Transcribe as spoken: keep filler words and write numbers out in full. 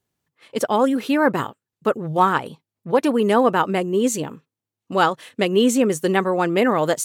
It's all you hear about. But why? What do we know about magnesium? Well, magnesium is the number one mineral that